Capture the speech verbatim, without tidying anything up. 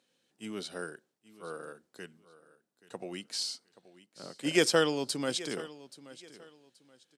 he was hurt for a good couple weeks. Couple weeks. Okay. He gets hurt a little too much too.